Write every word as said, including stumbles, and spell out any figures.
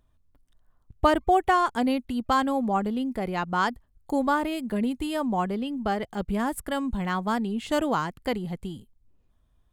પરપોટા અને ટીપાંનું મૉડલિંગ કર્યા બાદ કુમારે ગણિતીય મૉડલિંગ પર અભ્યાસક્રમ ભણાવવાની શરૂઆત કરી હતી.